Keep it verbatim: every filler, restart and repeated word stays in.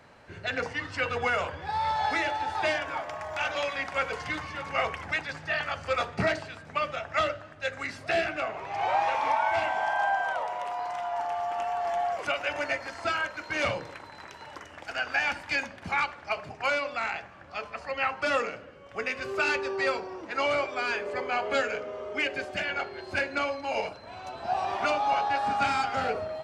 and the future of the world. We have to stand up not only for the future of the world, we have to stand up for the precious Mother Earth that we stand on. That we stand on. So that when they decide to build an Alaskan pop uh, oil line uh, from Alberta, when they decide to build an oil line from Alberta, we have to stand up and say no more. No more. This is our earth.